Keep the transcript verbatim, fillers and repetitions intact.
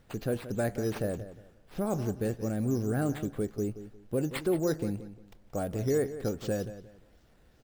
to touch the back of his head. Throbs a bit when I move around too quickly, but it's still working. Glad to hear it, Coach said.